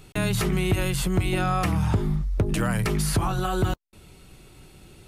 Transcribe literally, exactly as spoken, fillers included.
Shimmy, yeah, shimmy, yeah. Drink. Swalla la.